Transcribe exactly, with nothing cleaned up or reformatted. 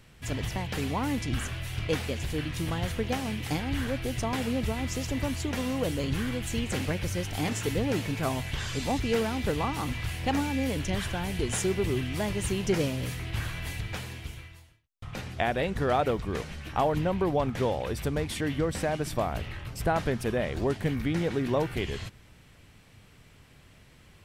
of its factory warranties. It gets thirty-two miles per gallon, and with its all-wheel drive system from Subaru and the heated seats and brake assist and stability control, it won't be around for long. Come on in and test drive the Subaru Legacy today. At Anchor Auto Group, our number one goal is to make sure you're satisfied. Stop in today. We're conveniently located